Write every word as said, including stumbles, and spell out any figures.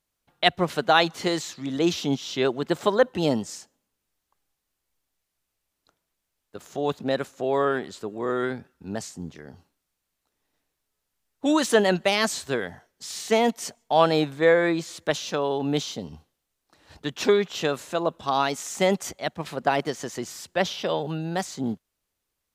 Epaphroditus' relationship with the Philippians. The fourth metaphor is the word messenger. Who is an ambassador sent on a very special mission? The church of Philippi sent Epaphroditus as a special messenger